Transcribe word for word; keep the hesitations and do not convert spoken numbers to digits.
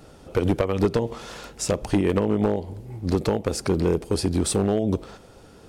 perdu pas mal de temps. Ça a pris énormément de temps parce que les procédures sont longues.